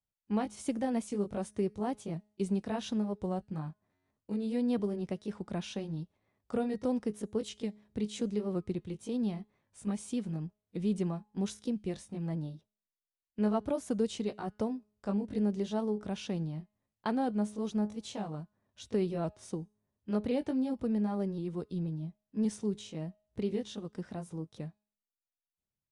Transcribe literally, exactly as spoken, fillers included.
Мать всегда носила простые платья из некрашенного полотна. У нее не было никаких украшений, кроме тонкой цепочки причудливого переплетения с массивным, видимо, мужским перстнем на ней. На вопросы дочери о том, кому принадлежало украшение, она односложно отвечала, что ее отцу, но при этом не упоминала ни его имени, ни случая, приведшего к их разлуке.